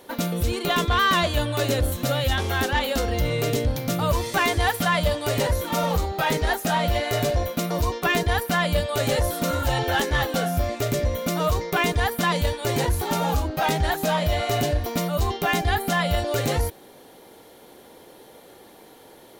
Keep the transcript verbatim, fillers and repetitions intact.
Siria ma yongo yesu yangara yore. Oh upaina sa yongo yesu, upaina sa ye. Oh upaina sa yongo yesu elwana losu. Oh upaina sa yongo yesu, upaina sa ye. Oh upaina sa yongo yesu.